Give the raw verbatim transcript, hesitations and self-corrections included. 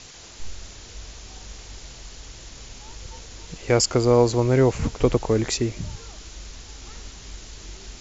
я сказал звонарев кто такой алексей